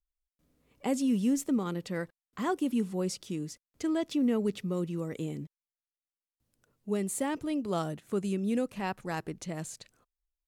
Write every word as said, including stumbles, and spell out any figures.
As you use the monitor, I'll give you voice cues to let you know which mode you are in. When sampling blood for the ImmunoCAP rapid test,